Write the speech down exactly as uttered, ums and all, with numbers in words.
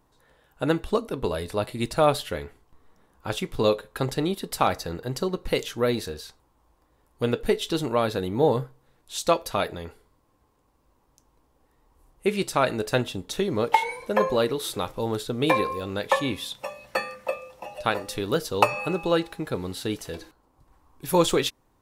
and then pluck the blade like a guitar string. As you pluck, continue to tighten until the pitch raises. When the pitch doesn't rise anymore, stop tightening. If you tighten the tension too much, then the blade will snap almost immediately on next use. Tighten too little and the blade can come unseated. Before switching